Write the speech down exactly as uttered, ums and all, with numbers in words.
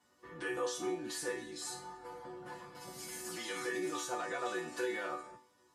de dos mil seis. Bienvenidos a la gala de entrega